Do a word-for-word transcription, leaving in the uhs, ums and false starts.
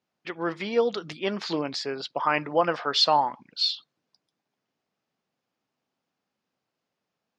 It revealed the influences behind one of her songs.